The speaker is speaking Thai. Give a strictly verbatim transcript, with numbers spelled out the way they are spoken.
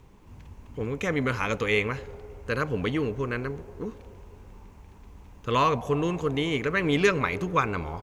ผมก็แค่มีปัญหากับตัวเองมั้ยแต่ถ้าผมไปยุ่งกับพวกนั้นนะทะเลาะกับคนนู้นคนนี้อีกแล้วแม่งมีเรื่องใหม่ทุกวันนะหมอ